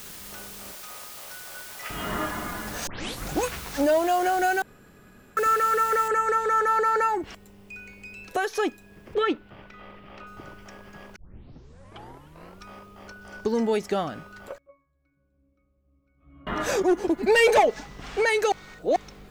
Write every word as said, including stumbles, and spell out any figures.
No, no, no, no, no. No, no, no, no, no, no, no, no, no, no. Стой, стой. Balloon Boy's gone. Mango! Mango!